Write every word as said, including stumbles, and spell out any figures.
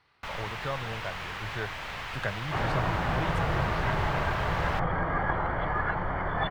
我都知道那种感觉，就是就感觉一直像。